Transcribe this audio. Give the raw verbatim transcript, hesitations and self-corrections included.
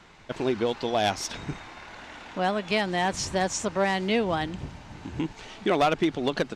Definitely built to last. Well, again, that's that's the brand new one. Mm-hmm. You know, a lot of people look at the